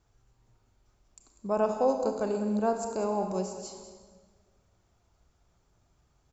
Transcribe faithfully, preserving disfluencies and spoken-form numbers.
барахолка калининградская область